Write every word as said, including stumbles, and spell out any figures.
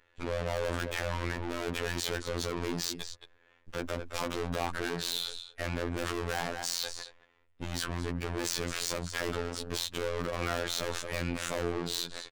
Not all over town in military circles at least, but the puddle dockers and the river rats. These were the derisive subtitles bestowed on our self and foes.